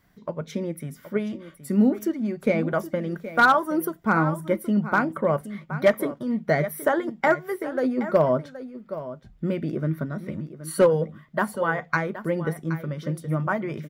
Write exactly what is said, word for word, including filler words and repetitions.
opportunities free to move to the U K without spending thousands of pounds, getting bankrupt, getting in debt, selling everything that you've got, maybe even for nothing. So that's why I bring this information to you. And by the way, if